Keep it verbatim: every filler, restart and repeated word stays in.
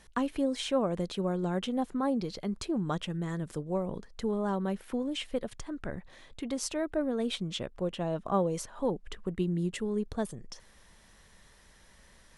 I feel sure that you are large enough minded and too much a man of the world to allow my foolish fit of temper to disturb a relationship which I have always hoped would be mutually pleasant.